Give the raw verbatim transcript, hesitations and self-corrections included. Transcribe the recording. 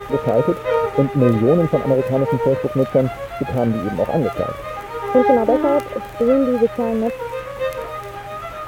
geschaltet und Millionen von amerikanischen Facebook-Nutzern bekamen die eben auch angezeigt. Und genau deshalb spielen die sozialen Netzwerke